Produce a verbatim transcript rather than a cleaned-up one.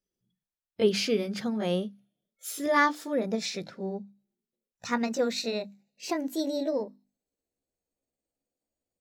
被世人称为斯拉夫人的使徒，他们就是圣济利禄。